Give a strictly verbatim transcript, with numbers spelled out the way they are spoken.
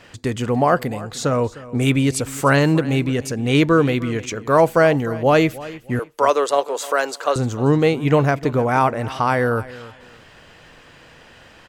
digital marketing. So maybe it's a friend, maybe it's a neighbor, maybe it's your girlfriend, your wife, your brother's, uncle's, friend's, cousin's roommate. You don't have to go out and hire